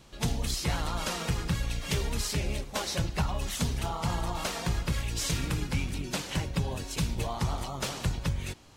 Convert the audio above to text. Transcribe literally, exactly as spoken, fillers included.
不想有些话想告诉他，心里太多牵挂。